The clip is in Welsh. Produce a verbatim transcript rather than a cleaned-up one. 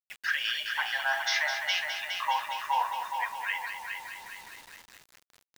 Pryd ac yna trefnu codi ffwrdd mewn bryd.